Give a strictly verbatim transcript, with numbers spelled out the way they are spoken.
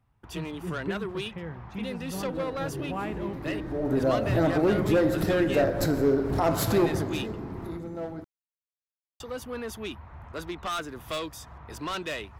Opportunity for another week. If you didn't do so well last week, hey, it's Monday. And I believe Jay's carried that to the I'm still this week. Even though we... So let's win this week. Let's be positive, folks. It's Monday.